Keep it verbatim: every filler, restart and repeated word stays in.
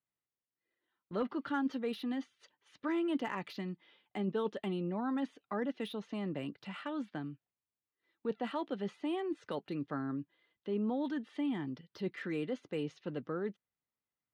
Local conservationists sprang into action and built an enormous artificial sandbank to house them. With the help of a sand sculpting firm, they molded sand to create a space for the birds